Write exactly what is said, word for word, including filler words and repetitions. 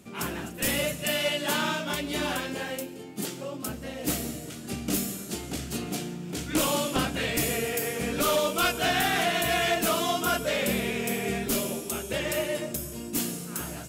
A las tres de la mañana y lo maté. Lo maté, lo maté, lo maté, lo maté. A las